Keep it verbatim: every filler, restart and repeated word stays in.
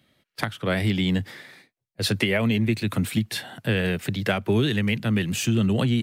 Tak skal du have, Helene. Altså, det er jo en indviklet konflikt, øh, fordi der er både elementer mellem syd og nord i